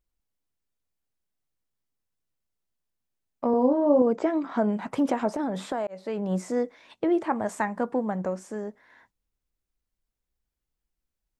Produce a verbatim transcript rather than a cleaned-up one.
哦，这样很听起来好像很帅耶，所以你是因为他们三个部门都是